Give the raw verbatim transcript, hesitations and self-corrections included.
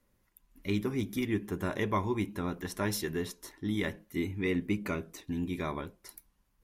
Ei tohi kirjutada ebahuvitavatest asjadest liiati veel pikalt ning igavalt.